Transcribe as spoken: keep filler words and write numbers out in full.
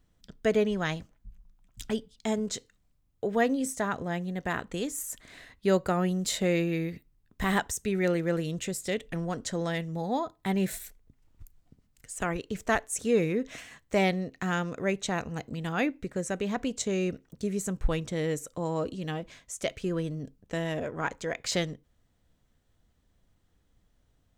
but anyway, I, and when you start learning about this, you're going to perhaps be really, really interested and want to learn more. And if, sorry, if that's you, then um, reach out and let me know, because I'll be happy to give you some pointers or, you know, step you in the right direction.